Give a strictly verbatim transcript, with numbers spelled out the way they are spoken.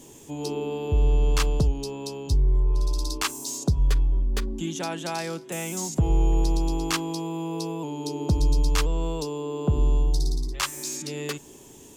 Que já já eu tenho voo.